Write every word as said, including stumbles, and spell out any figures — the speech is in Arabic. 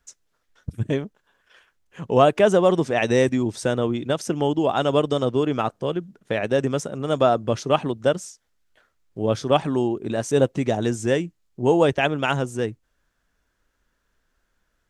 فاهم؟ وهكذا برضو في اعدادي وفي ثانوي نفس الموضوع. انا برضو انا دوري مع الطالب في اعدادي مثلا ان انا ب- بشرح له الدرس، واشرح له الاسئله بتيجي عليه ازاي، وهو يتعامل معاها ازاي.